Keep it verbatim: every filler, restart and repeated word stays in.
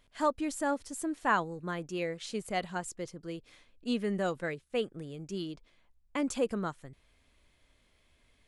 "Help yourself to some fowl, my dear," she said hospitably, even though very faintly indeed, "and take a muffin."